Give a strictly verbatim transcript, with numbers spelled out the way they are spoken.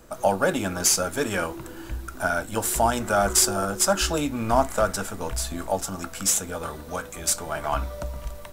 already in this uh, video, uh, you'll find that uh, it's actually not that difficult to ultimately piece together what is going on.